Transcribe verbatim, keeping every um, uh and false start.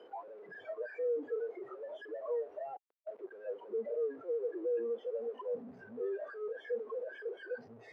la gente, hay que cuidarse la ropa, hay que tener control, todo lo que va venimos hablando con eh, la Federación y con la asociación.